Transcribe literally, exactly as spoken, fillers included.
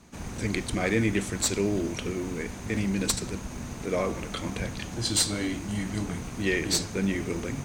I think it's made any difference at all to any minister that, that I want to contact. This is the new building? Yes, yeah. The new building.